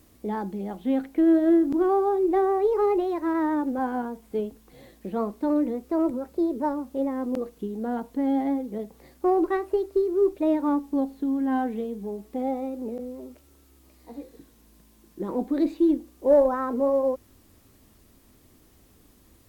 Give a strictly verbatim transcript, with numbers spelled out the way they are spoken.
La bergère que voilà ira les ramasser. J'entends le tambour qui bat et l'amour qui m'appelle. Embrassez qui vous plaira pour soulager vos peines. Ben, on pourrait suivre. Oh amour.